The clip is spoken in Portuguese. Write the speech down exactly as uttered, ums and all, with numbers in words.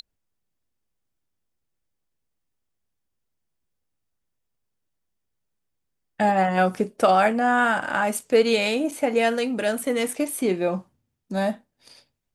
É, o que torna a experiência ali, a lembrança inesquecível, né?